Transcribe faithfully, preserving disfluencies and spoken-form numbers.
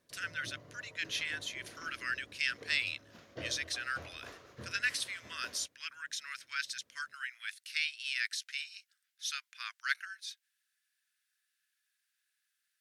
time there's a pretty good chance you've heard of our new campaign, Music's in Our Blood. For the next few months, Bloodworks Northwest is partnering with K E X P, Sub Pop Records,